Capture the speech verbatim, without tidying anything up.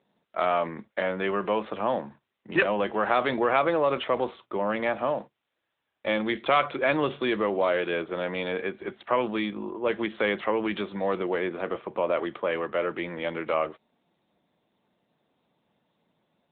um, and they were both at home. You yep. know, like we're having we're having a lot of trouble scoring at home, and we've talked endlessly about why it is. And I mean, it, it's probably, like we say, it's probably just more the way the type of football that we play. We're better being the underdogs.